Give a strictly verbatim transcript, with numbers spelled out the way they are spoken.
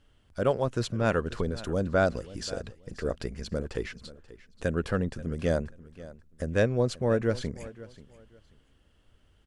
"I don't want this matter between us to end badly," he said, interrupting his meditations, then returning to them again, and then once more addressing me.